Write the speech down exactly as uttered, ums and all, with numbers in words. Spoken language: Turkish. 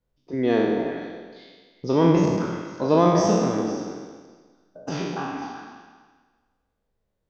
Gittim yani. O zaman biz o zaman biz sıfır mıyız?